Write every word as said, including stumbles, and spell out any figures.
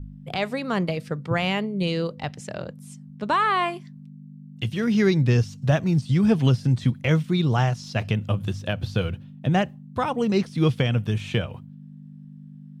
every Monday for brand new episodes. Bye-bye. If you're hearing this, that means you have listened to every last second of this episode, and that probably makes you a fan of this show.